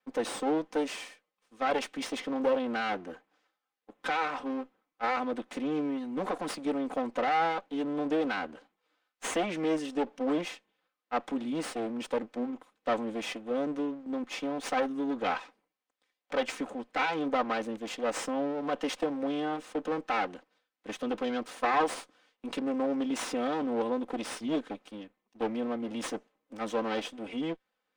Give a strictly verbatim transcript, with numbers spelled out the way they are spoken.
pontas soltas, várias pistas que não deram em nada. O carro, a arma do crime, nunca conseguiram encontrar e não deu em nada. Seis meses depois, a polícia e o Ministério Público que estavam investigando não tinham saído do lugar. Para dificultar ainda mais a investigação, uma testemunha foi plantada. Prestou um depoimento falso, incriminou um miliciano, Orlando Curicica, que domina uma milícia na zona oeste do Rio,